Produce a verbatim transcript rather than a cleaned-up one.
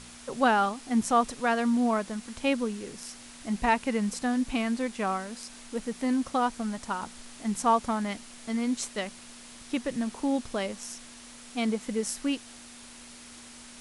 it well, and salt it rather more than for table use, and pack it in stone pans or jars, with a thin cloth on the top, and salt on it an inch thick. Keep it in a cool place, and if it is sweet